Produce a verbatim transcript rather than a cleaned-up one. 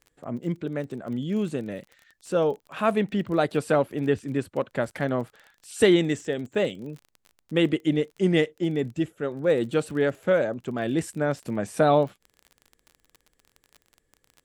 I'm implementing, I'm using it. So having people like yourself in this in this podcast kind of saying the same thing, maybe in a in a in a different way, just reaffirm to my listeners, to myself,